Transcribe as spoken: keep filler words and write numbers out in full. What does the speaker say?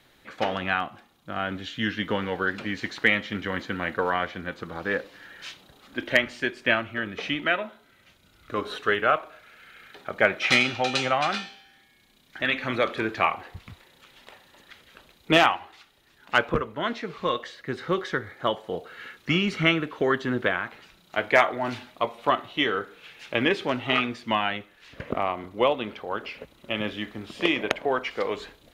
falling out. Uh, I'm just usually going over these expansion joints in my garage, and that's about it. The tank sits down here in the sheet metal, goes straight up. I've got a chain holding it on, and it comes up to the top. Now, I put a bunch of hooks, because hooks are helpful. These hang the cords in the back. I've got one up front here, and this one hangs my um, welding torch. And as you can see, the torch goes